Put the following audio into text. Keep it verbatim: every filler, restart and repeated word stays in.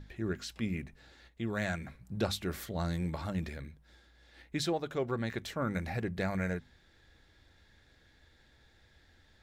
Pyrrhic speed. He ran, Duster flying behind him. He saw the Cobra make a turn and headed down in it.